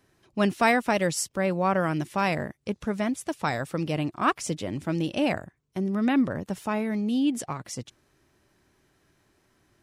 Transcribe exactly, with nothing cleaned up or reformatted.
When firefighters spray water on the fire, it prevents the fire from getting oxygen from the air. And remember, the fire needs oxygen.